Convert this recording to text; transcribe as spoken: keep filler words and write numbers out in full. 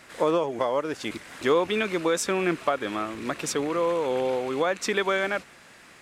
O dos, a favor de Chile. Yo opino que puede ser un empate, más, más que seguro, o igual Chile puede ganar.